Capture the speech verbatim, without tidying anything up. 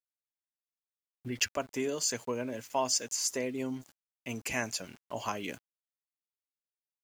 Dicho partido se juega en el Fawcett Stadium en Canton, Ohio.